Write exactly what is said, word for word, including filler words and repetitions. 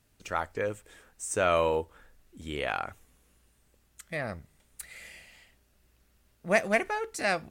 attractive. So, yeah. Yeah. What, what about, uh,